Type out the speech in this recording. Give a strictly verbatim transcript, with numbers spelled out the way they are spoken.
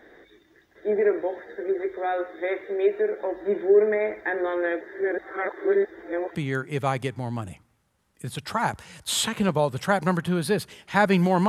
Iedere bocht verlies ik wel vijftien meter op die voor mij en dan weer het hard worden. If I get more money. It's a trap. Second of all, the trap number two is this, having more money.